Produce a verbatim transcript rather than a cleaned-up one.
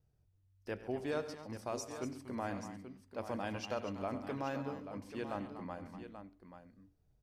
Der Powiat umfasst fünf Gemeinden, davon eine Stadt- und Landgemeinde und vier Landgemeinden.